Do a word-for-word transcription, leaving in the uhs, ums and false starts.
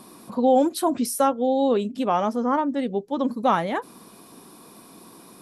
그거 엄청 비싸고 인기 많아서 사람들이 못 보던 그거 아니야?